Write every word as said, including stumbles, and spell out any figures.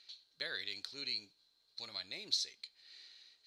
buried, including one of my namesake.